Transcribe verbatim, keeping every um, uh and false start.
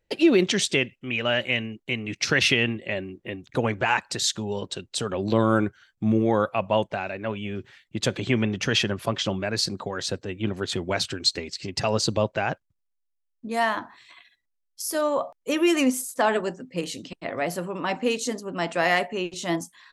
you interested, Mila, in in nutrition and and going back to school to sort of learn more about that? I know you you took a human nutrition and functional medicine course at the University of Western States. Can you tell us about that? Yeah. So it really started with the patient care, right? So for my patients, with my dry eye patients,